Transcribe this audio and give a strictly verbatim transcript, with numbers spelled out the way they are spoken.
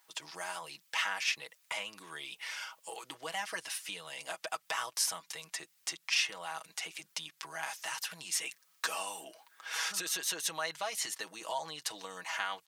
was rallied, passionate, angry, or whatever the feeling about something, to, to chill out and take a deep breath. That's when you say, go. So, so, so, so my advice is that we all need to learn how